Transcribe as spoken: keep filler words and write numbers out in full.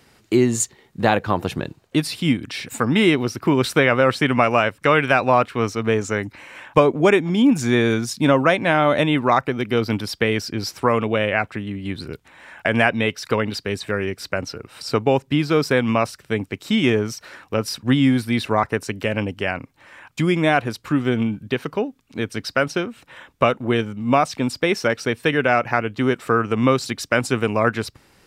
is that accomplishment? It's huge. For me, it was the coolest thing I've ever seen in my life. Going to that launch was amazing. But what it means is, you know, right now, any rocket that goes into space is thrown away after you use it. And that makes going to space very expensive. So both Bezos and Musk think the key is, let's reuse these rockets again and again. Doing that has proven difficult. It's expensive. But with Musk and SpaceX, they figured out how to do it for the most expensive and largest